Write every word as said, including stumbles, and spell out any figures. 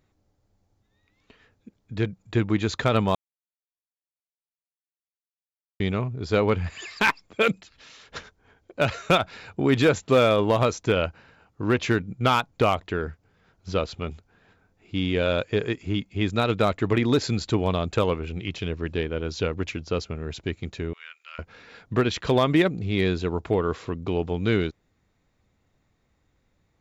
Did did we just cut him off? You know, is that what happened? We just uh, lost uh, Richard, not Doctor Zussman. He uh, he he's not a doctor, but he listens to one on television each and every day. That is uh, Richard Zussman we're speaking to in uh, British Columbia. He is a reporter for Global News.